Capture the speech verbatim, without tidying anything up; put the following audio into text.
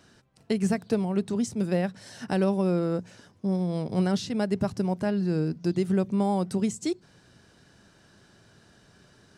Exactement, le tourisme vert. Alors, euh, on, on a un schéma départemental de, de développement touristique.